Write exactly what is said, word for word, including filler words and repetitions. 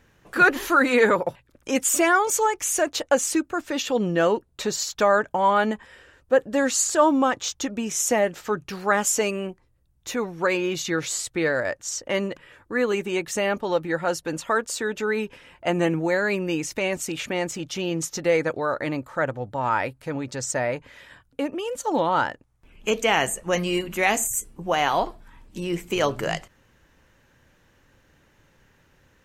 Good for you. It sounds like such a superficial note to start on, but there's so much to be said for dressing to raise your spirits. And really, the example of your husband's heart surgery and then wearing these fancy schmancy jeans today that were an incredible buy, can we just say, it means a lot. It does. When you dress well, you feel good.